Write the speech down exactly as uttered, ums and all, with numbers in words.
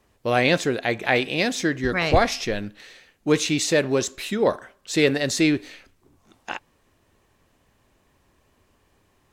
Well, I answered, I, I answered your right. question, which he said was pure. See, and, and see,